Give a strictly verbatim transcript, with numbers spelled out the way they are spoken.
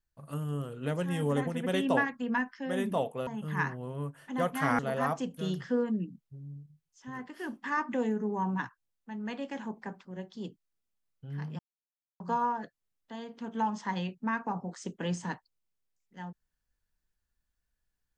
เออเรเวใช่ นิวอะไรพวกนี้ไม่ได้ productivity ตกมากดีมากขึ้นไม่ได้ตกเลยใช่โอ้โหค่ะพนักงานมีสุขยอดขายรายรับภาพจิตดีขึ้นอืมใช่ก็คือภาพโดยรวมอ่ะมันไม่ได้กระทบกับธุรกิจอืค่ะอย่างมก็ได้ทดลองใช้มากกว่าหกสิบบริษัทแล้ว